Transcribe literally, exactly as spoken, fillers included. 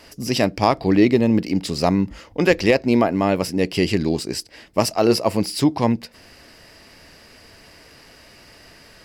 sich ein paar Kolleginnen mit ihm zusammen und erklärten ihm einmal, was in der Kirche los ist, was alles auf uns zukommt.